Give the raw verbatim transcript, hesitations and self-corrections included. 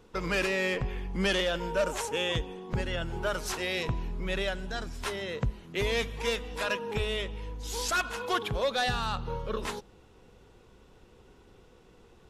मेरे मेरे अंदर से मेरे अंदर से मेरे अंदर से एक एक करके सब कुछ हो गया।